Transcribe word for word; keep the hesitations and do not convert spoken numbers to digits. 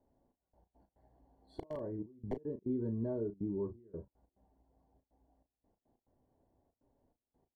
Sorry, we didn't even know you were here.